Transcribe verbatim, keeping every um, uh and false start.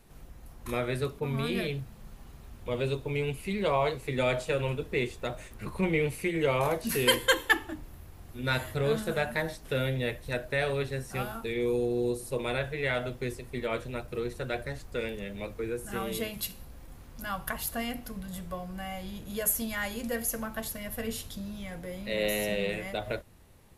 Uma vez eu Olha, comi, uma vez eu comi um filhote, filhote é o nome do peixe, tá? Eu comi um filhote na crosta da castanha, que até hoje, assim, eu, ah, eu sou maravilhado com esse filhote na crosta da castanha. Uma coisa não, assim. gente. Não, castanha é tudo de bom, né? E, e assim, aí deve ser uma castanha fresquinha, bem assim, É, né? dá pra